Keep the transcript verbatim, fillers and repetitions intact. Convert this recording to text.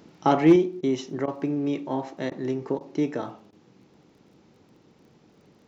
Ari is dropping me off at Lengkok Tiga